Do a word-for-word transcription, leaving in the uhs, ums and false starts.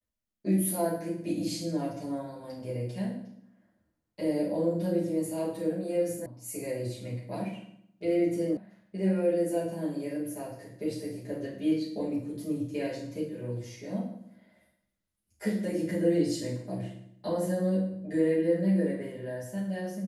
üç saatlik bir işin var tamamlaman gereken. Ee, onun tabii ki mesela atıyorum yarısına sigara içmek var. Bir de bitirin. Bir de böyle zaten hani yarım saat kırk beş dakikada bir o nikotin ihtiyacın tekrar oluşuyor. kırk dakikada bir içmek var. Ama sen onu görevlerine göre belirlersen dersin